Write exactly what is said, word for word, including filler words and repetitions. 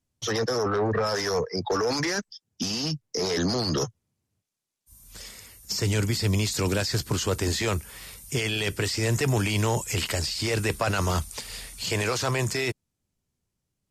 oyentes de W Radio en Colombia y en el mundo. Señor viceministro, gracias por su atención. El eh, presidente Mulino, el canciller de Panamá, generosamente